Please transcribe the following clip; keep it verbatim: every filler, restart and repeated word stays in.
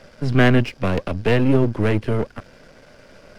is managed by Abellio Greater